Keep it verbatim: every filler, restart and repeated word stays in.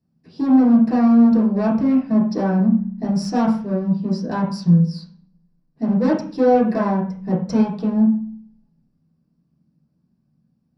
him on account of what I had done and suffer in his absence, and what care God had taken